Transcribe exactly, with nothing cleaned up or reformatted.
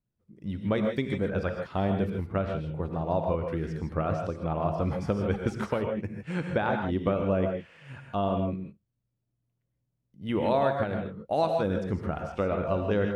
you might think of it as a kind of compression. Of course, not all poetry is compressed. Like not all, some some of it is quite baggy, but like. Um, You are kind of, often it's compressed, right? A, a lyric